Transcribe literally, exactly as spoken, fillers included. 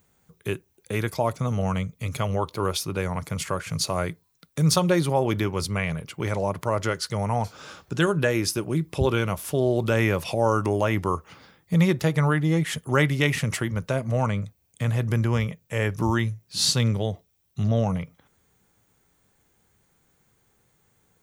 at eight o'clock in the morning and come work the rest of the day on a construction site. And some days all we did was manage. We had a lot of projects going on, but there were days that we pulled in a full day of hard labor, and he had taken radiation radiation treatment that morning and had been doing every single morning.